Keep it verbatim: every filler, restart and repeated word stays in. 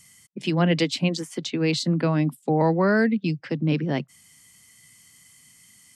If you wanted to change the situation going forward, you could maybe like